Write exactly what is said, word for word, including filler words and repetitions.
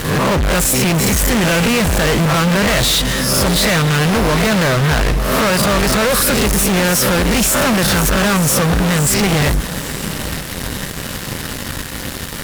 kopplas till textilarbetare i Bangladesh som tjänar låga löner. Företaget har också kritiserats för bristande transparens om mänskliga rättigheter.